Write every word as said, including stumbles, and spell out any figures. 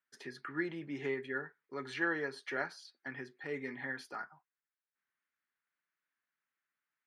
his greedy behavior, luxurious dress, and his pagan hairstyle.